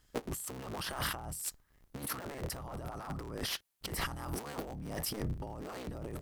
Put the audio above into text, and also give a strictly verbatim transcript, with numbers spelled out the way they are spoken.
اصول مشخص میتونه به اتحاد قلمرو که تنوع قومیتی بالایی داره